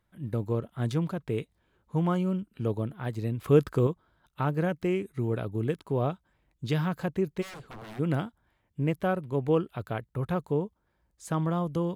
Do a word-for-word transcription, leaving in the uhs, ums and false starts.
ᱰᱚᱜᱚᱨ ᱟᱸᱡᱚᱢ ᱠᱟᱛᱮ ᱦᱩᱢᱟᱭᱩᱱ ᱞᱚᱜᱚᱱ ᱟᱡᱨᱮᱱ ᱯᱷᱟᱹᱫᱽ ᱠᱚ ᱟᱜᱽᱨᱟ ᱛᱮᱭ ᱨᱩᱣᱟᱹᱲ ᱟᱹᱜᱩ ᱞᱮᱫ ᱠᱚᱣᱟ, ᱡᱟᱦᱟᱸ ᱠᱷᱟᱹᱛᱤᱨ ᱛᱮ ᱦᱩᱢᱟᱭᱩᱱᱟᱜ ᱱᱮᱛᱟᱨ ᱜᱚᱵᱚᱞ ᱟᱠᱟᱫ ᱴᱚᱴᱷᱟ ᱠᱚ ᱥᱟᱸᱵᱽᱲᱟᱣ ᱫᱚ